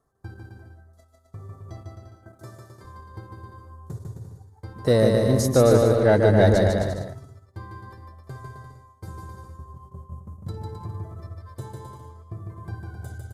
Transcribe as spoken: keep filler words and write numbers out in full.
Then install Dragon Raja.